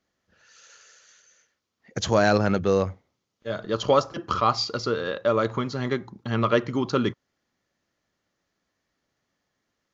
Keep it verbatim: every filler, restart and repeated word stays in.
Jeg tror, Al han er bedre. Ja, jeg tror også, det er pres. Altså, Al Iaquinta, han, kan, han er rigtig god til at lægge